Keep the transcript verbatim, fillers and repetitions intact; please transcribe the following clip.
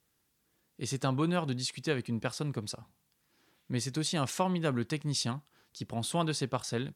Et c'est un bonheur de discuter avec une personne comme ça. Mais c'est aussi un formidable technicien qui prend soin de ses parcelles